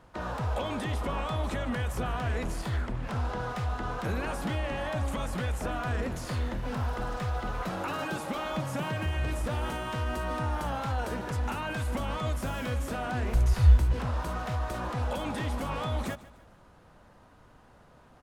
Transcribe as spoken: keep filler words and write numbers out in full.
Und ich brauche mehr Zeit. Lass mir etwas mehr Zeit. Alles braucht seine Zeit. Alles braucht seine Zeit. Und ich brauche